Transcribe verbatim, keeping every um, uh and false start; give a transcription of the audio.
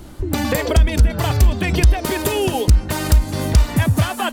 Tem pra mim, tem pra tu, tem que ter pitu. É pra bater.